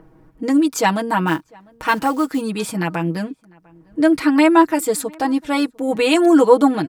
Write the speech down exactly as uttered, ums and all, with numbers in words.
नों मिथियामोन नामा फानथाव गोखैनि बेसेना बांदों? नों थांनाय माखासे सप्तानिफ्राय बबे मुलुगाव दंमोन?